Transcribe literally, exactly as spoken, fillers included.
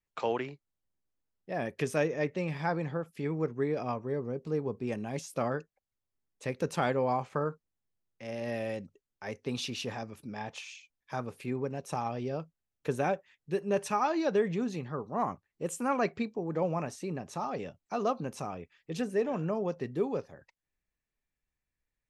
Cody. Yeah, because I, I think having her feud with Rhea, uh, Rhea Ripley would be a nice start. Take the title off her, and I think she should have a match, have a feud with Natalya. Because that the, Natalya, they're using her wrong. It's not like people don't want to see Natalya. I love Natalya. It's just they don't know what to do with her.